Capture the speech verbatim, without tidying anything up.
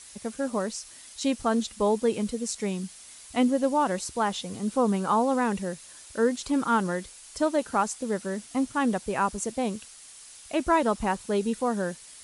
back of her horse, she plunged boldly into the stream, and with the water splashing and foaming all around her, urged him onward till they crossed the river and climbed up the opposite bank. A bridle path lay before her,